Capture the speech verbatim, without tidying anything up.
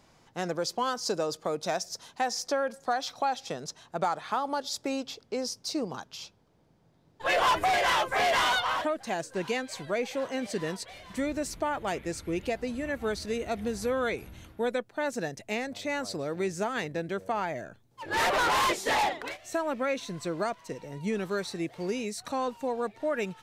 And the response to those protests has stirred fresh questions about how much speech is too much. We want freedom, freedom! Protests against racial incidents drew the spotlight this week at the University of Missouri, where the president and chancellor resigned under fire. Liberation! Celebrations erupted, and university police called for reporting